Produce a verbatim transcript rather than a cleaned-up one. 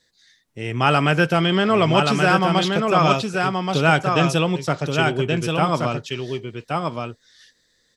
מה למדת ממנו? למרות שזה היה ממש קצר, למרות שזה היה ממש קצר. אתה יודע, הקדנציה לא מוצלחת של אורי בביתר, אבל...